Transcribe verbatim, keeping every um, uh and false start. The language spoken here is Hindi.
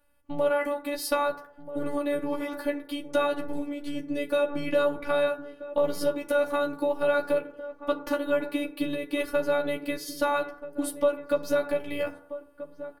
मराठों के साथ उन्होंने रोहिलखंड की ताज भूमि जीतने का बीड़ा उठाया और ज़बीता खान को हराकर पत्थरगढ़ के किले के खजाने के साथ उस पर कब्जा कर लिया।